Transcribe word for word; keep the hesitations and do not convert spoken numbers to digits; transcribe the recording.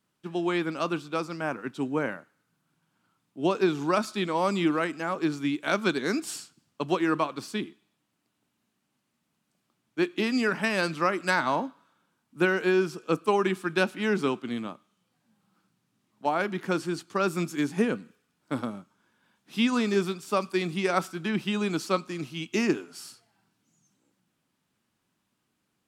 way than others, it doesn't matter. It's aware. What is resting on you right now is the evidence of what you're about to see. That in your hands right now, there is authority for deaf ears opening up. Why? Because his presence is him. Healing isn't something he has to do. Healing is something he is.